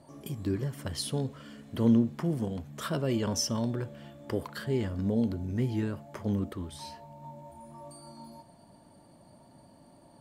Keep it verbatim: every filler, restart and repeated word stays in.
et de la façon dont nous pouvons travailler ensemble pour créer un monde meilleur pour nous tous.